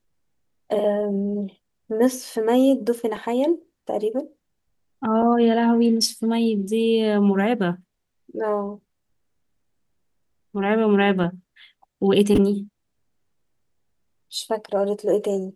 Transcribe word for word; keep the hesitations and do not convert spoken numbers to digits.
أم، نصف ميت دفن حيا تقريبا. اه يا لهوي، نصف ميت دي مرعبة. اه. مرعبة مرعبة. وايه تاني؟ مش فاكرة قريت له ايه تاني.